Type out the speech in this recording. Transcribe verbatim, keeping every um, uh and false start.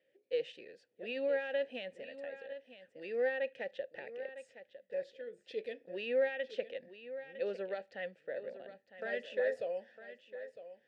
issues. Yep. We were out of hand sanitizer. We were out of ketchup packets. That's true. Chicken. We were out of chicken. We were out of It was chicken. a rough time for everyone. Furniture. Furniture.